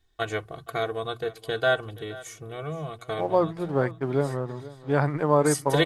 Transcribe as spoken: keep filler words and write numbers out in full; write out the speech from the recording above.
Acaba karbonat etki eder mi diye düşünüyorum ama karbonat. Olabilir belki, bilemiyorum. Bir annemi arayıp babam